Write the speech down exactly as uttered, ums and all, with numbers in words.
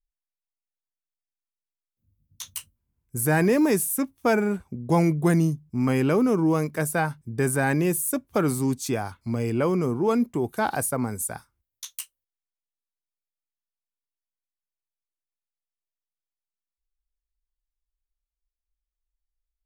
Zane mai siffar gwangwani mai launin ruwan ƙasa da zane siffar zuciya mai launin ruwan toka a samansa.